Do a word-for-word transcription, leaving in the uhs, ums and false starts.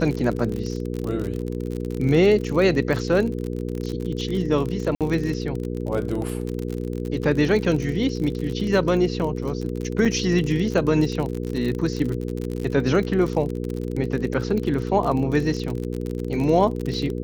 qui n'a pas de vice. Oui, oui. Mais tu vois, il y a des personnes qui utilisent leur vice à mauvais escient. Ouais, de ouf. Et t'as des gens qui ont du vice, mais qui l'utilisent à bon escient, tu vois. Tu peux utiliser du vice à bon escient, c'est possible. Et t'as des gens qui le font. Mais t'as des personnes qui le font à mauvais escient. Et moi, j'ai